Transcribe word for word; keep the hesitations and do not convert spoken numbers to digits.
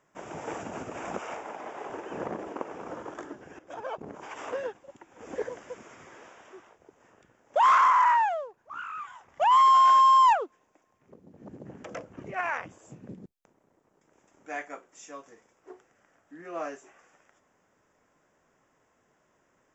Yes! Back up at the shelter. Realize